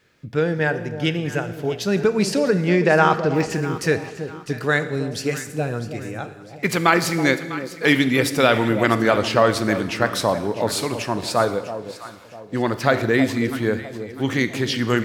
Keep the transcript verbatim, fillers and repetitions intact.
boom out of the Guineas, unfortunately. But we sort of knew that after listening to, to Grant Williams yesterday on Giddy Up. It's amazing that even yesterday when we went on the other shows and even trackside, I was sort of trying to say that you want to take it easy if you're looking at Keshy Boom